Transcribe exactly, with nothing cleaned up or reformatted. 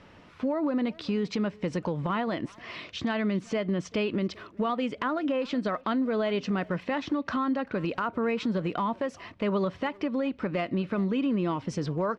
Four women accused him of physical violence. Schneiderman said in a statement, "While these allegations are unrelated to my professional conduct or the operations of the office, they will effectively prevent me from leading the office's work